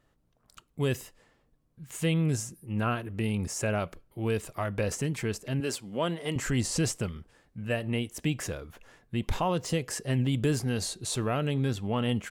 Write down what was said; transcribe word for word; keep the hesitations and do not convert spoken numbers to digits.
with things not being set up with our best interest and this one entry system that Nate speaks of, the politics and the business surrounding this one entry.